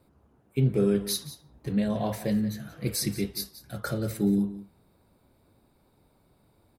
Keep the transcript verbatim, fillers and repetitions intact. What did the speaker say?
In birds, the male often exhibits a colorful